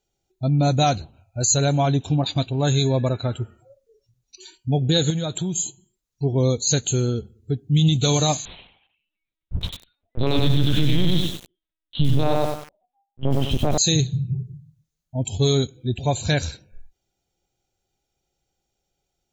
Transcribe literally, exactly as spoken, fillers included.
Amma ba'd. Assalamu alaikum wa rahmatullahi wa barakatuh. Donc bienvenue à tous pour euh, cette euh, mini daura dans la vie de Jésus qui va se passer entre les trois frères